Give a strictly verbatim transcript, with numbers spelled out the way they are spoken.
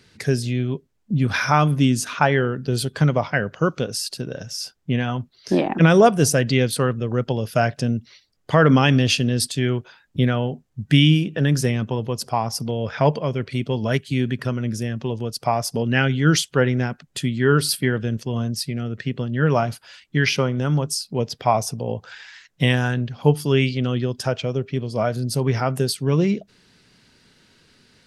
because you you have these higher, there's a kind of a higher purpose to this, you know? Yeah. And I love this idea of sort of the ripple effect. And part of my mission is to, you know, be an example of what's possible, help other people like you become an example of what's possible. Now you're spreading that to your sphere of influence, you know, the people in your life, you're showing them what's, what's possible. And hopefully, you know, you'll touch other people's lives. And so we have this really